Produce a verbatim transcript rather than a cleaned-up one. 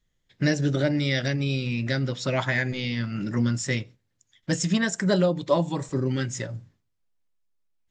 ناس بتغني اغاني جامده بصراحه يعني رومانسيه. بس في ناس كده اللي هو بتأفور في الرومانسي أوي.